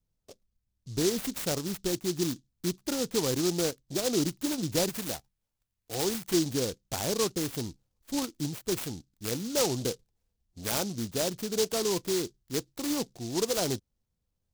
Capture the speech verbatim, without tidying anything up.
Basic service പാക്കേജിൽ ഇത്രയൊക്കെ വരുമെന്ന് ഞാൻ ഒരിക്കലും വിചാരിച്ചില്ല. Oil change, tyre rotation, full inspection എല്ലാം ഉണ്ട്. ഞാൻ വിചാരിച്ചതിനേക്കാളും ഒക്കെ എത്രയോ കൂടുതലാണ്.